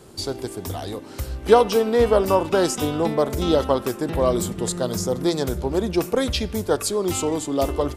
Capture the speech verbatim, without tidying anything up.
sette febbraio. Pioggia e neve al nord-est, in Lombardia, qualche temporale su Toscana e Sardegna nel pomeriggio, precipitazioni solo sull'arco alpino.